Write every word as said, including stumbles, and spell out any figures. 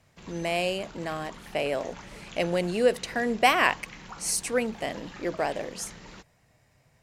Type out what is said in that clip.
may not fail. And when you have turned back, strengthen your brothers.